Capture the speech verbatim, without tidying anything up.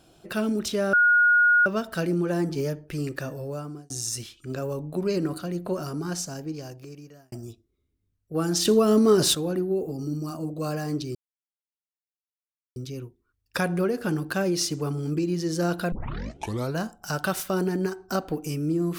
Kamutyaba kali mu langi eya pinka ow'amazzi nga waggulu eno kaliko amaaso abiri ageeriraanye. Wansi w'amaaso waliwo omumwa ogwa langi enjeru. Kaddole kano kaayisibwa mu mbiriizi z'akadolala akafaanana apo emmyufu.